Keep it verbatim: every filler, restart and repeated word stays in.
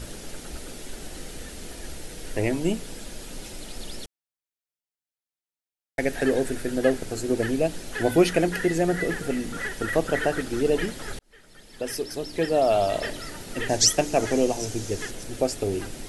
فاهمني؟ حاجات حلوه قوي في الفيلم ده وتفاصيله جميله وما فيهوش كلام كتير زي ما انت قلت في في الفتره بتاعت الجزيره دي، بس قصاد كده انت هتستمتع بكل لحظه فيه بجد. اسمه كاستاوي.